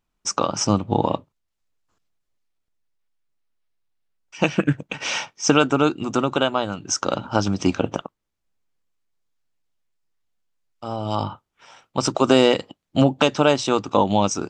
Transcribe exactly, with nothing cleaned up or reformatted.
ですか、スノーの方は。それはどの、どのくらい前なんですか、初めて行かれたの。ああ、もうそこでもう一回トライしようとか思わず。